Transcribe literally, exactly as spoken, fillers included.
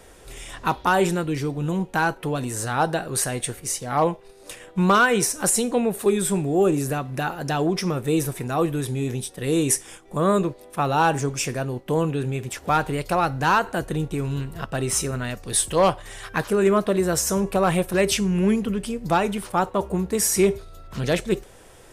A página do jogo não está atualizada, o site oficial. Mas, assim como foi os rumores da, da, da última vez, no final de dois mil e vinte e três, quando falaram o jogo chegar no outono de dois mil e vinte e quatro e aquela data trinta e um aparecia lá na Apple Store, aquilo ali é uma atualização que ela reflete muito do que vai de fato acontecer. Eu já expliquei.